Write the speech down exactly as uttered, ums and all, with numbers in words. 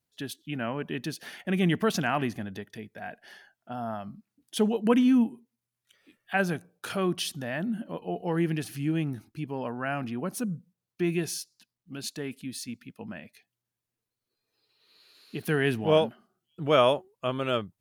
just, you know, it, it just, and again, your personality is going to dictate that. Um, so what, what do you, as a coach then, or, or even just viewing people around you, what's the biggest mistake you see people make? If there is one. Well, well, I'm going to